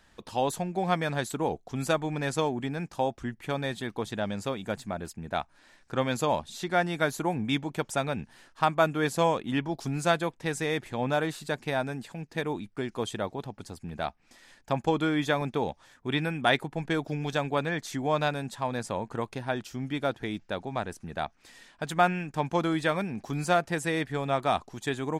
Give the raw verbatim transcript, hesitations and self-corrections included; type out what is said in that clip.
더 성공하면 할수록 군사 부문에서 우리는 더 불편해질 것이라면서 이같이 말했습니다. 그러면서 시간이 갈수록 미북 협상은 한반도에서 일부 군사적 태세의 변화를 시작해야 하는 형태로 이끌 것이라고 덧붙였습니다. 덤포드 의장은 또 우리는 마이크 폼페이오 국무장관을 지원하는 차원에서 그렇게 할 준비가 돼 있다고 말했습니다. 하지만 덤포드 의장은 군사 태세의 변화가 구체적으로